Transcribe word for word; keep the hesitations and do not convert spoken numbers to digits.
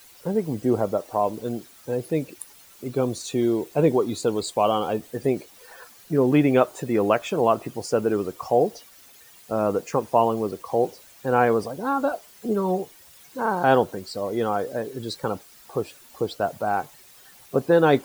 I think we do have that problem. And, and I think it comes to, I think what you said was spot on. I, I think, you know, leading up to the election, a lot of people said that it was a cult, uh, that Trump following was a cult. And I was like, ah, that, you know, nah, I don't think so. You know, I, I just kind of pushed, pushed that back. But then I,